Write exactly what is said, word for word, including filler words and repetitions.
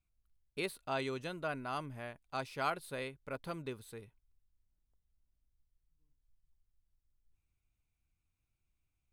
ਇਸ ਆਯੋਜਨ ਦਾ ਨਾਮ ਹੈ ਆਸ਼ਾੜਸਯ ਪ੍ਰਥਮ ਦਿਵਸੇ।